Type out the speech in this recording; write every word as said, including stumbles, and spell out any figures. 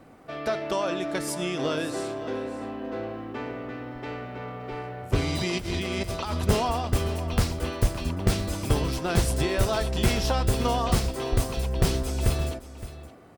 да только снилось. Выбери окно, нужно сделать лишь одно.